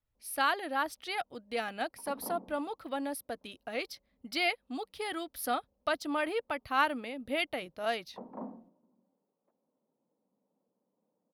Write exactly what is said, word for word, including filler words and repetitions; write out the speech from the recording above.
साल राष्ट्रीय उद्यानक सबसँ प्रमुख वनस्पति अछि जे मुख्य रूपसँ पचमढ़ी पठारमे भेटैत अछि।